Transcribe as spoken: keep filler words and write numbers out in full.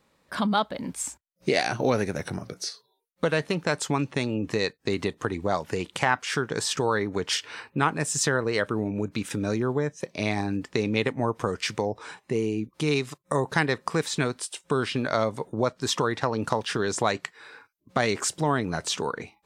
comeuppance. Yeah, or they get their comeuppance. But I think that's one thing that they did pretty well. They captured a story which not necessarily everyone would be familiar with, and they made it more approachable. They gave a kind of Cliff's Notes version of what the storytelling culture is like by exploring that story.